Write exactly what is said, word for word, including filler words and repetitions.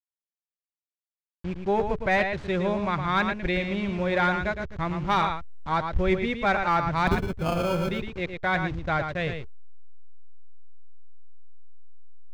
इकोप पैट सेहो महान प्रेमी मोइरांगक खंभा आ थोइबी पर आधारित धरोहरिक एकटा हिस्सा छै।